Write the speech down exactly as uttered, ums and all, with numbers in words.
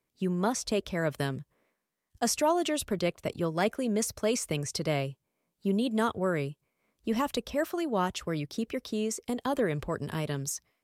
You must take care of them. Astrologers predict that you'll likely misplace things today. You need not worry. You have to carefully watch where you keep your keys and other important items.